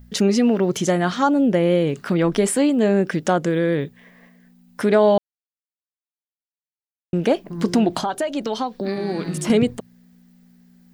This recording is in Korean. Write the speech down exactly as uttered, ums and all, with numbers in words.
중심으로 디자인을 하는데 그럼 여기에 쓰이는 글자들을 그려 게 음. 보통 뭐 과제기도 하고 음. 재밌다.